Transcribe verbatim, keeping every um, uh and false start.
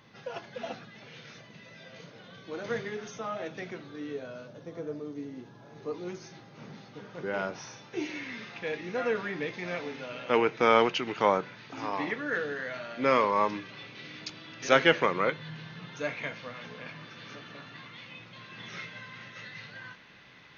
Whenever I hear this song, I think of the uh, I think of the movie Footloose. Yes. Okay, you know they're remaking that with uh. Uh, with uh, what should we call it? Is it oh. Bieber or? Uh, no, um. Yeah. Zac Efron, right? Zac Efron.